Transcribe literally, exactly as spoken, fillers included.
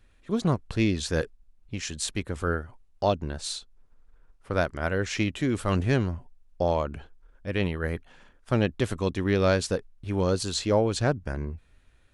He was not pleased that he should speak of her oddness. For that matter, she too found him odd. At any rate, found it difficult to realize that he was as he always had been.